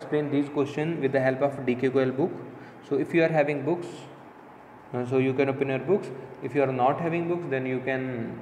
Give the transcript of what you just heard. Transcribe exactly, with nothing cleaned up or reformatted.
explain these questions with the help of D K Goyal book. So if you are having books, uh, so you can open your books. If you are not having books, then you can